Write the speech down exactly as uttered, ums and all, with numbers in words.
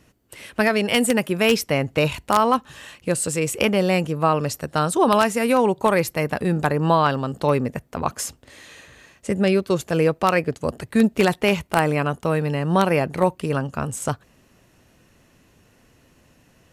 Mä kävin ensinnäkin Veisteen tehtaalla, jossa siis edelleenkin valmistetaan suomalaisia joulukoristeita ympäri maailman toimitettavaksi. Sitten mä jutustelin jo parikymmentä vuotta kynttilätehtailijana toimineen Maria Drokilan kanssa.